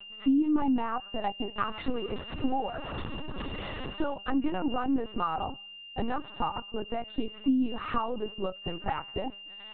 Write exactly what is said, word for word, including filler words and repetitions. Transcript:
see in my map that I can actually explore. So I'm going to run this model. Enough talk. Let's actually see how this looks in practice.